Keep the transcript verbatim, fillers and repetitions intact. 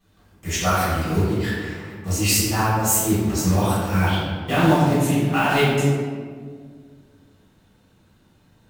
Geschwächte Logik. Was ist seitdem passiert? Was macht er? Ja, macht jetzt, er hat